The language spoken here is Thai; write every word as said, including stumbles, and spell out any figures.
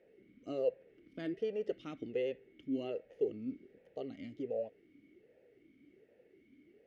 เออแฟนพี่นี่จะพาผมไปทัวร์สวนตอนไหนอะกี่โมง